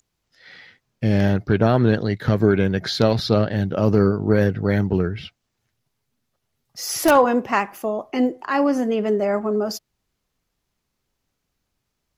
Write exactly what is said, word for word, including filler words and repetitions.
and predominantly covered in Excelsa and other red ramblers. So impactful. And I wasn't even there when most